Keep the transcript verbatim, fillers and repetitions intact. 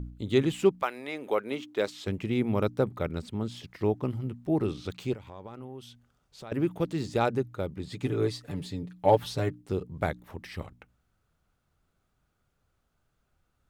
ییٚلہِ سُہ پننہِ گۄدٕنٕچ ٹیسٹ سنچری مرتب کرنَس منٛز سٹروکن ہُنٛد پوٗرٕ ذخیرٕ ہاوان اوس، ساروی کھۄتہٕ زِیٛادٕ قٲبلِ ذِکِر ٲسۍ أمۍ سٕنٛدۍ آف سایڈ تہٕ بیک فُٹ شاٹ۔